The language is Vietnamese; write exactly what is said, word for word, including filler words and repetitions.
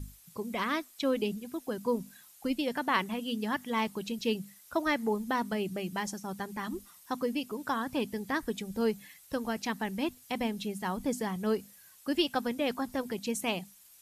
cũng đã trôi đến những phút cuối cùng. Quý vị và các bạn hãy ghi nhớ hotline của chương trình không hai bốn ba bảy bảy ba sáu sáu tám tám, hoặc quý vị cũng có thể tương tác với chúng tôi thông qua trang fanpage ép em chín sáu Thời sự Hà Nội. Quý vị có vấn đề quan tâm cần chia sẻ,